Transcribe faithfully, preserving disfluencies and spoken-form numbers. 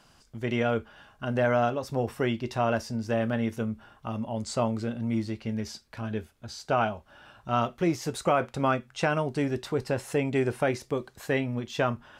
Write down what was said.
video, and there are lots more free guitar lessons there, many of them um, on songs and music in this kind of a style. Uh, please subscribe to my channel, do the Twitter thing, do the Facebook thing, which um,